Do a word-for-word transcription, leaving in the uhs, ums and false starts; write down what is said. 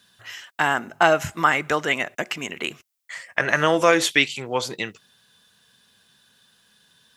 um, of my building a, a community. And and although speaking wasn't in